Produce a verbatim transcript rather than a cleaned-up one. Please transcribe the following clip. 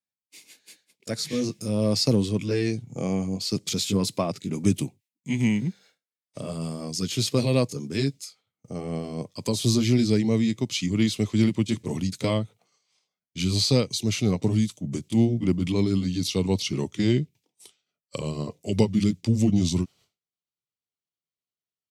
tak jsme uh, se rozhodli uh, se přestěhovat zpátky do bytu. Mm-hmm. Uh, začali jsme hledat ten byt uh, a tam jsme zažili zajímavé jako příhody, jsme chodili po těch prohlídkách, že zase jsme šli na prohlídku bytu, kde bydleli lidi třeba dva, tři roky. Uh, oba byli původně z